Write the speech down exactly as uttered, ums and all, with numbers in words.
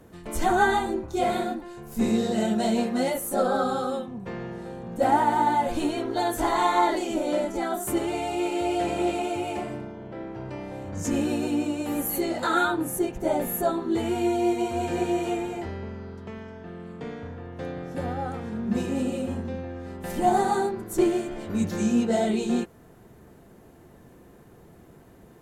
Tanken fyller mig med sång, där himlens härlighet jag ser. Jesu ansikte som ler. Ja, min framtid, mitt liv är i